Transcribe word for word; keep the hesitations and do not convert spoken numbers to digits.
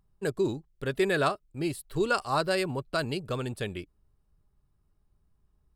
ఉదాహరణకు, ప్రతి నెలా మీ స్థూల ఆదాయ మొత్తాన్ని గమనించండి.